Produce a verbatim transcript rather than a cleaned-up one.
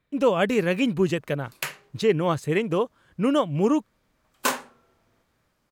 ᱤᱧ ᱫᱚ ᱟᱹᱰᱤ ᱨᱟᱹᱜᱤᱧ ᱵᱩᱡᱷᱮᱫ ᱠᱟᱱᱟ ᱡᱮ ᱱᱚᱶᱟ ᱥᱮᱨᱮᱧ ᱫᱚ ᱱᱩᱱᱟᱹᱜ ᱢᱩᱨᱩᱠ